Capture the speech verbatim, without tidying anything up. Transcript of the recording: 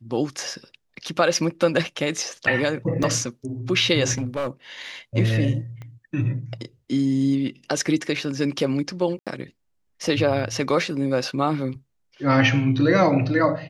Bolt, que parece muito Thundercats, tá ligado? Nossa, puxei assim, bom. É. Enfim, e as críticas estão dizendo que é muito bom, cara. Você já, você gosta do universo Marvel? Eu acho muito legal, muito legal.